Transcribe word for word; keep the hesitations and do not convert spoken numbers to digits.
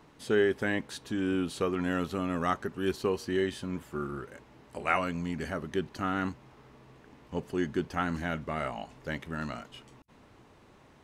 Say thanks to Southern Arizona Rocketry Association for allowing me to have a good time. Hopefully a good time had by all. Thank you very much.